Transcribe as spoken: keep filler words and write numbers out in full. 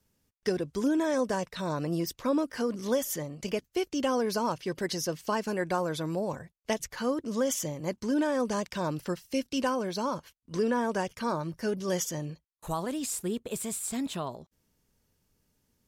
Go to Blue Nile dot com and use promo code LISTEN to get fifty dollars off your purchase of five hundred dollars or more. That's code LISTEN at Blue Nile dot com for fifty dollars off. Blue Nile dot com, code LISTEN. Quality sleep is essential.